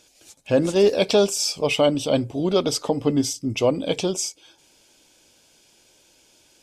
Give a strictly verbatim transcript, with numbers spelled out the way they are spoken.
Henry Eccles, wahrscheinlich ein Bruder des Komponisten John Eccles.